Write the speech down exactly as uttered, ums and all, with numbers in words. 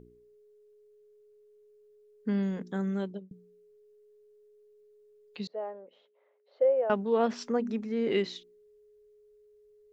Hımm, anladım. Güzelmiş. Şey ya, bu aslında Ghibli, eee,